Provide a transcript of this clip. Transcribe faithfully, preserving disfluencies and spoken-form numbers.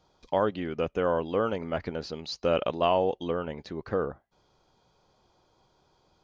argue that there are learning mechanisms that allow learning to occur.